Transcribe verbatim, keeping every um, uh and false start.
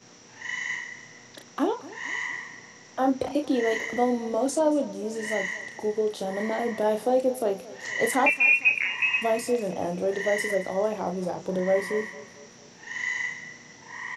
I don't, I'm picky, like, the most I would use is, like, Google Gemini, but I feel like it's, like, it's hard devices and Android devices, like, all I have is Apple devices.